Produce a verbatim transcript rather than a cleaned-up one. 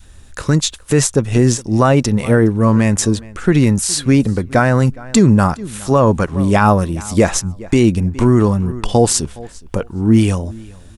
clenched fist of his, light and airy romances, pretty and sweet and beguiling, do not flow, but realities, yes, big and brutal and repulsive, but real.